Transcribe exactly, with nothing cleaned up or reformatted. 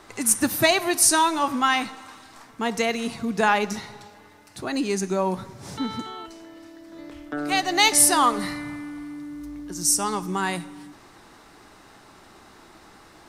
It's the favorite song of my, my daddy who died twenty years ago. Okay, the next song is a song of my